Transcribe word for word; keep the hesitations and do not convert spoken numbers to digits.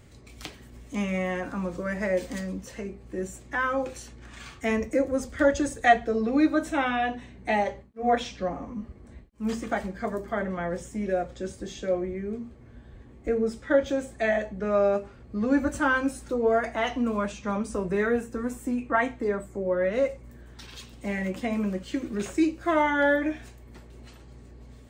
And I'm gonna go ahead and take this out. And it was purchased at the Louis Vuitton at Nordstrom. Let me see if I can cover part of my receipt up just to show you. It was purchased at the Louis Vuitton store at Nordstrom. So there is the receipt right there for it. And it came in the cute receipt card.